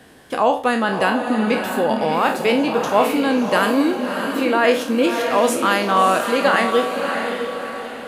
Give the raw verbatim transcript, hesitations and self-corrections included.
Auch bei Mandanten mit vor Ort, wenn die Betroffenen dann vielleicht nicht aus einer Pflegeeinrichtung